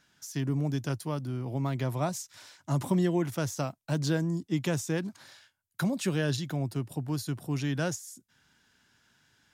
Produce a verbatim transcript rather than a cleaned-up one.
C'est Le monde est à toi de Romain Gavras. Un premier rôle face à Adjani et Cassel. Comment tu réagis quand on te propose ce projet-là ?